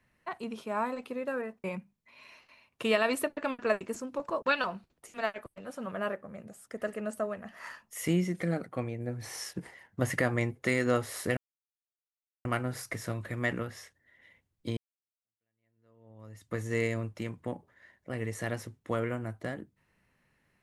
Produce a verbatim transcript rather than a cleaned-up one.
y dije, ay, la quiero ir a ver. Eh, que ya la viste para que me platiques un poco. Bueno, si me la recomiendas o no me la recomiendas. ¿Qué tal que no está buena? Sí, sí te la recomiendo. Es básicamente dos hermanos que son gemelos y luego, después de un tiempo regresar a su pueblo natal